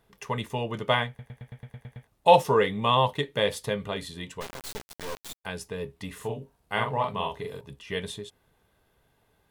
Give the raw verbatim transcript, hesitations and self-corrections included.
twenty-four with a bang, offering market best ten places each way as their default outright market at the Genesis.